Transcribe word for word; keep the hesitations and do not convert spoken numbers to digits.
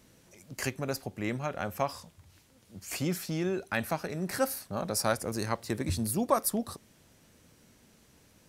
kriegt man das Problem halt einfach viel, viel einfacher in den Griff. Ne? Das heißt also, ihr habt hier wirklich einen super Zug